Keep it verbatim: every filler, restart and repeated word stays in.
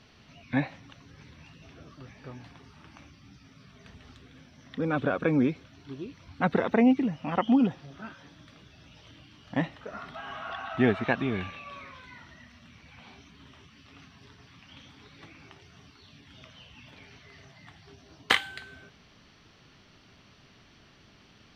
Eh? Wih nabrak pring wih? Nabrak pring iki lho, ngarepmu lho. Eh? Yo sikat yo.